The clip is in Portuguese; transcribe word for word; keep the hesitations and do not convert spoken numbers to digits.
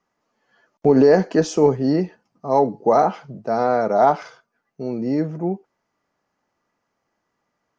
Mulher que sorri ao guardarar um livro